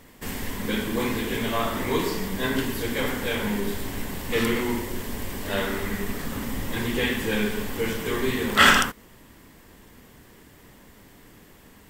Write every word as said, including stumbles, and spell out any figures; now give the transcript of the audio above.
But when the camera remotes and the character remotes, can you um, indicate the trajectory?